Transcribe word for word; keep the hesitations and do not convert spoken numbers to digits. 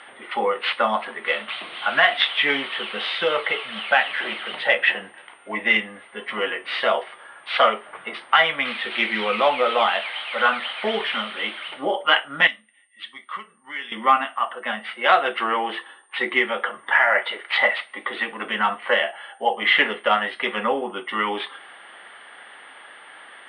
before it started again. And that's due to the circuit and battery protection within the drill itself. So it's aiming to give you a longer life, but unfortunately what that meant is we couldn't really run it up against the other drills to give a comparative test, because it would have been unfair. What we should have done is given all the drills